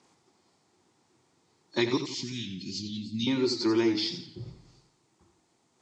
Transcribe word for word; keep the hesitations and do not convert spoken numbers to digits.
A good friend is one's nearest relation.